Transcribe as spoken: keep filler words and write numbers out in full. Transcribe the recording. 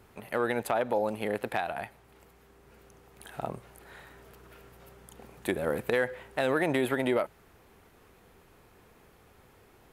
and we're going to tie a bowl in here at the pad eye. Um, do that right there. And what we're going to do is we're going to do about